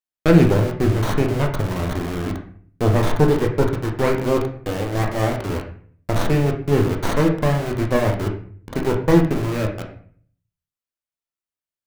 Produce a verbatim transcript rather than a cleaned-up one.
Anyway, his machine mechanizing route, so has studied the foot of a great vertebrae in that area, has seen the fluid so finely divided that it will float in the air.